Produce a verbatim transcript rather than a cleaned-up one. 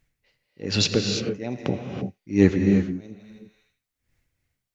Eso es perder tiempo y definitivamente